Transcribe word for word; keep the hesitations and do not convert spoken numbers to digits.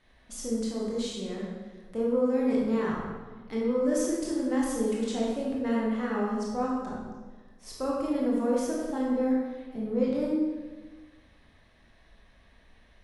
until this year, they will learn it now, and will listen to the message which I think Madam How has brought them, spoken in a voice of thunder and written